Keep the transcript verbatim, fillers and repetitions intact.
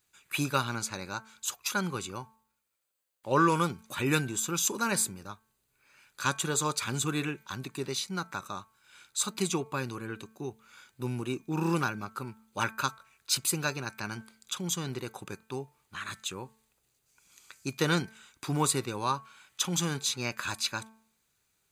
귀가하는 사례가 속출한 거지요. 언론은 관련 뉴스를 쏟아냈습니다. 가출해서 잔소리를 안 듣게 돼 신났다가 서태지 오빠의 노래를 듣고 눈물이 우르르 날 만큼 왈칵 집 생각이 났다는 청소년들의 고백도 많았죠. 이때는 부모 세대와 청소년층의 가치가